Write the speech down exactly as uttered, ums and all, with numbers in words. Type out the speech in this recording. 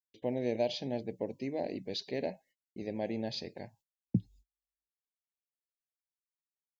Dispone de dársenas deportiva y pesquera y de marina seca.